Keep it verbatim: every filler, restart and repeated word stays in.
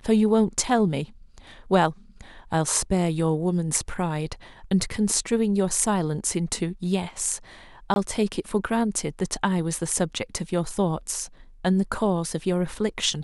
for you won't tell me. Well, I'll spare your woman's pride, and construing your silence into yes, I'll take it for granted that I was the subject of your thoughts, and the cause of your affliction.